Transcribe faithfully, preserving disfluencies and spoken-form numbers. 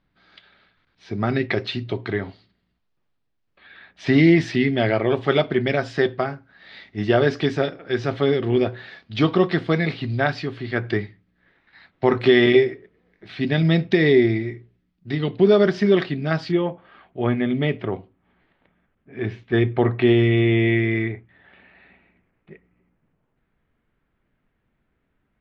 Semana y cachito, creo. Sí, sí, me agarró, fue la primera cepa y ya ves que esa, esa fue ruda. Yo creo que fue en el gimnasio, fíjate, porque finalmente, digo, pudo haber sido el gimnasio o en el metro, este, porque